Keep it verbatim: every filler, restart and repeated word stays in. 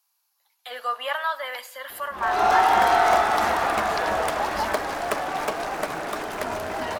El gobierno debe ser formado para